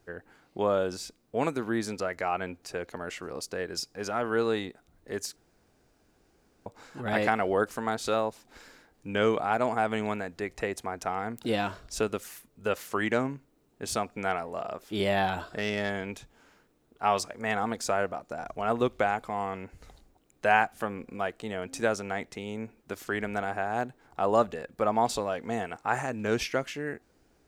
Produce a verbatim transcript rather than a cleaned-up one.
was one of the reasons I got into commercial real estate is, is I really, it's, right. I kind of work for myself. No, I don't have anyone that dictates my time. Yeah. So the, the freedom is something that I love. Yeah. And I was like, man, I'm excited about that. When I look back on that from like, you know, in two thousand nineteen, the freedom that I had, I loved it. But I'm also like, man, I had no structure